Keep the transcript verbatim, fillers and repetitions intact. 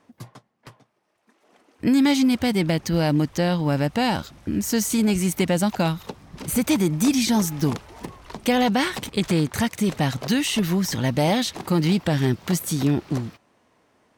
N'imaginez pas des bateaux à moteur ou à vapeur, ceux-ci n'existaient pas encore. C'étaient des diligences d'eau, car la barque était tractée par deux chevaux sur la berge, conduits par un postillon ou